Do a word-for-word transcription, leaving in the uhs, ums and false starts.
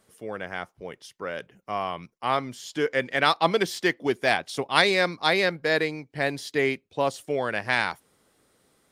four and a half point spread. Um, I'm still, and, and I, I'm going to stick with that. So I am, I am betting Penn State plus four and a half.